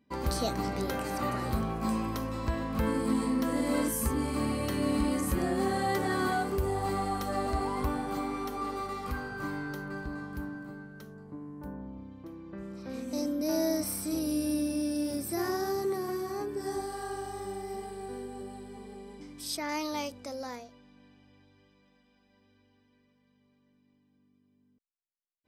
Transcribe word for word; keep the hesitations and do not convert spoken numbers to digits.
Can't be explained. In the season of love. In this season of love. Shine like the light.